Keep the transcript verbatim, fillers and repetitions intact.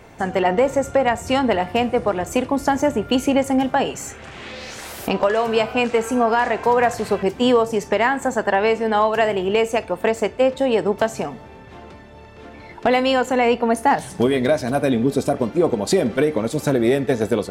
ante la desesperación de la gente por las circunstancias difíciles en el país. En Colombia, gente sin hogar recobra sus objetivos y esperanzas a través de una obra de la iglesia que ofrece techo y educación. Hola amigos, hola Eddie, ¿cómo estás? Muy bien, gracias Natalie, un gusto estar contigo como siempre y con nuestros televidentes desde los